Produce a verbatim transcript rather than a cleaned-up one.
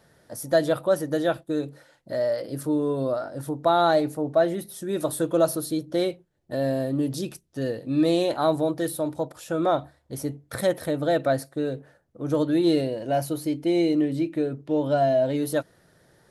C'est-à-dire quoi? C'est-à-dire que euh, il faut, il faut pas, il faut pas juste suivre ce que la société euh, nous dicte, mais inventer son propre chemin. Et c'est très très vrai parce que aujourd'hui, euh, la société nous dit que pour euh, réussir